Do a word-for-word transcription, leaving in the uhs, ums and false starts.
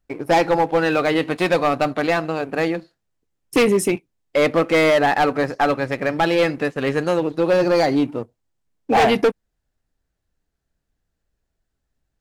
¿Sabes cómo ponen los gallos pechitos cuando están peleando entre ellos? Sí, sí, sí. Es porque a, a, lo que, a lo que se creen valientes se le dicen, no, tú que te crees gallito. Gallito.